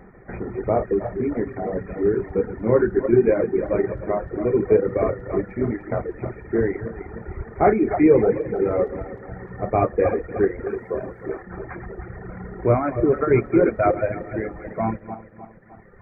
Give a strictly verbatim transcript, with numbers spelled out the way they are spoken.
about those senior college years, but in order to do that, we'd like to talk a little bit about your junior college experience. How do you feel that, uh, about that experience? Well, I feel very good about that experience.